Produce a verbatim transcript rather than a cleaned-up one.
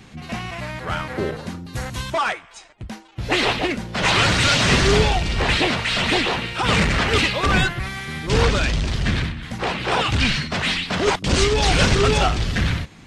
Round four. Fight!